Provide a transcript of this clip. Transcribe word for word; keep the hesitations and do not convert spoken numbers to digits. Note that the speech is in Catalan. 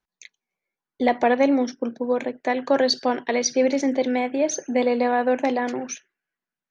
La part del múscul puborectal correspon a les fibres intermèdies de l'elevador de l'anus.